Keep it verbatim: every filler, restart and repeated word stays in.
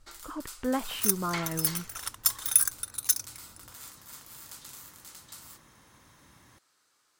God bless you, my own.